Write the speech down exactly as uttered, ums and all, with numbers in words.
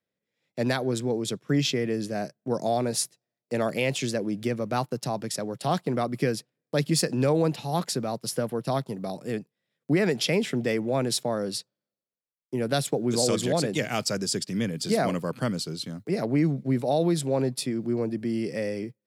And that was what was appreciated, is that we're honest in our answers that we give about the topics that we're talking about, because like you said, no one talks about the stuff we're talking about. It, we haven't changed from day one as far as, you know, that's what we've the always subjects, wanted. Yeah, outside the sixty minutes is yeah. one of our premises. Yeah. Yeah, we, we've always wanted to, we wanted to be a